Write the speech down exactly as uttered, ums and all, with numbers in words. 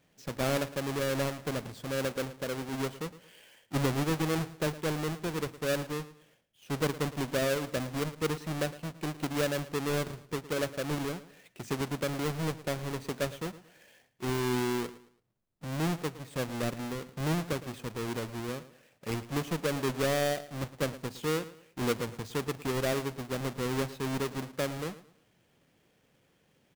sacaba a la familia adelante, la persona de la cual estar orgulloso, y no digo que no lo está actualmente, pero fue algo súper complicado, y también por esa imagen que él quería mantener respecto a la familia, que sé que tú también estás en ese caso, eh, nunca quiso hablarlo, nunca quiso pedir ayuda, e incluso cuando ya nos confesó, y lo confesó porque era algo que ya no podía seguir ocultando,